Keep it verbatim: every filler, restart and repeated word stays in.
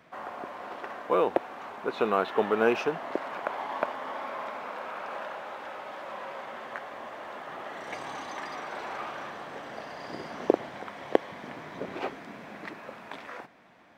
Well, that's a nice combination.